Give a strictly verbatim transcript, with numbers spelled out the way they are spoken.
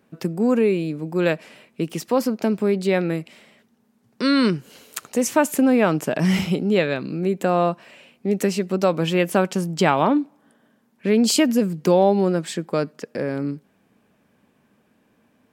te góry i w ogóle w jaki sposób tam pojedziemy. Mm, to jest fascynujące. Nie wiem, mi to, mi to się podoba, że ja cały czas działam, że nie siedzę w domu na przykład... Um,